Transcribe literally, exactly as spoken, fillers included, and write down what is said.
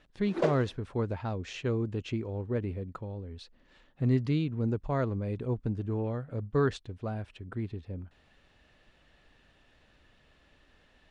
Three cars before the house showed that she already had callers, and indeed when the parlour-maid opened the door a burst of laughter greeted him.